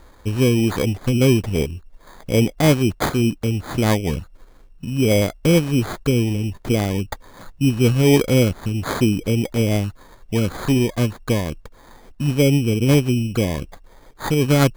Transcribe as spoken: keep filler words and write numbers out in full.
rose and followed him, and every tree and flower, yea, every stone and cloud, is the whole earth and sea and air, were full of God, even the living God, so that